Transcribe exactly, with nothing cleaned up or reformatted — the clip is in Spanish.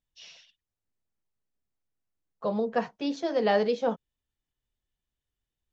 como un castillo de ladrillos